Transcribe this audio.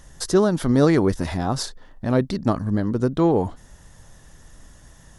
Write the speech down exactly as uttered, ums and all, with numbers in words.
Still unfamiliar with the house, and I did not remember the door.